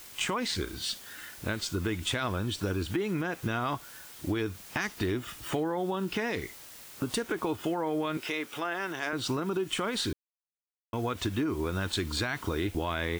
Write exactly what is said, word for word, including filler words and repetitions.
choices. That's the big challenge that is being met now with active four oh one K. The typical four oh one K plan has limited choices. Know what to do, and that's exactly why